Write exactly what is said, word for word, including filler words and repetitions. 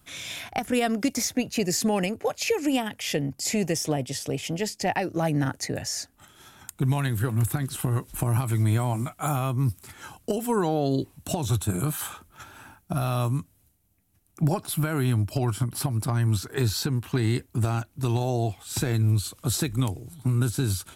Ephraim, good to speak to you this morning. What's your reaction to this legislation? Just to outline that to us. Good morning, Fiona. Thanks for, for having me on. Um, overall, positive. Um, what's very important sometimes is simply that the law sends a signal. And this is